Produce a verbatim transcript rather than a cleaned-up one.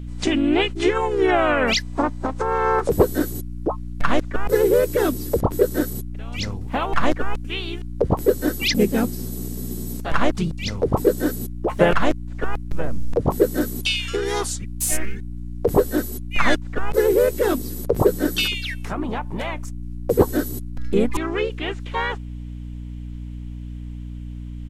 to Nick Junior I got the hiccups. No. How I got these hiccups. But I didn't know that I got them. Yes. I got the hiccups. Coming up next, it's Eureka's Cast.